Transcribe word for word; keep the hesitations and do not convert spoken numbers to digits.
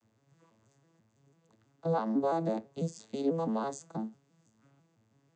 ламбада из фильма маска